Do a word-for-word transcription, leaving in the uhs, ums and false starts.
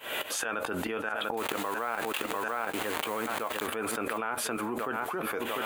Senator Deodat Ojemarad, he has joined Doctor Vincent Lass and Rupert Griffith